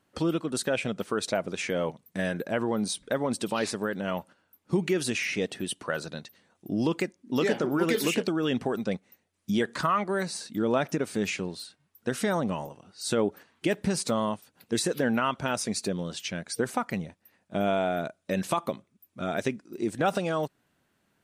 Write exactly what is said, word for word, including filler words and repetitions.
political discussion at the first half of the show, and everyone's everyone's divisive right now. Who gives a shit who's president? Look at look yeah, at the really look at the really important thing. Your Congress, your elected officials, they're failing all of us. So get pissed off. They're sitting there not passing stimulus checks. They're fucking you. Uh, and fuck them. Uh, I think if nothing else,